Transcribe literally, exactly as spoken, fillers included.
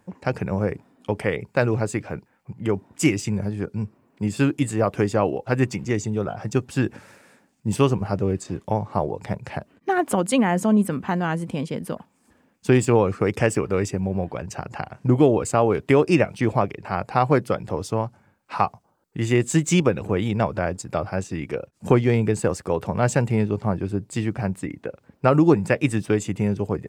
他可能会 OK， 但如果他是一个很有戒心的，他就觉得嗯，你是不是一直要推销我，他就警戒心就来，他就是你说什么他都会吃，哦好我看看。那他走进来的时候你怎么判断他是天蝎座？所以说我一开始我都会先默默观察他，如果我稍微有丢一两句话给他，他会转头说好，一些基本的回应，那我大概知道他是一个会愿意跟 sales 沟通。那像天蝎座通常就是继续看自己的，然后如果你再一直追，其实天蝎座会有点